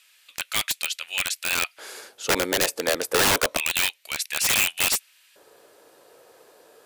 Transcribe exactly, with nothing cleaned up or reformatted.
kaksitoista vuodesta ja Suomen menestyneimmistä jalkapallojoukkueesta ja silloin vasta